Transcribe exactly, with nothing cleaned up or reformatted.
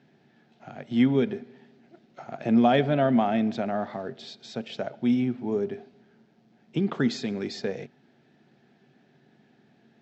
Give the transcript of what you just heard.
uh, you would uh, enliven our minds and our hearts such that we would increasingly say,